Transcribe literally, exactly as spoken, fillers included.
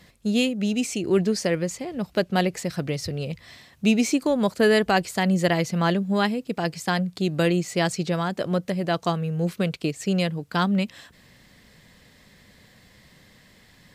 ये BBC Urdu service है। नुखबत मलिक से खबरें सुनिए। बीबीसी को मुख्तदर पाकिस्तानी ज़राए से मालूम हुआ है कि पाकिस्तान की बड़ी सियासी जमात मुत्तहिदा कौमी मूवमेंट के सीनियर हुक्काम ने